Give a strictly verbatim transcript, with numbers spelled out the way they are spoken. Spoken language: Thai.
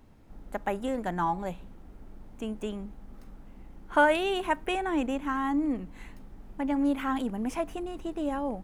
จะไปยื่นกับน้องเลยจริงๆเฮ้ยแฮปปี้หน่อยดิทันมันยังมีทางอีกมันไม่ใช่ที่นี่ที่เดียว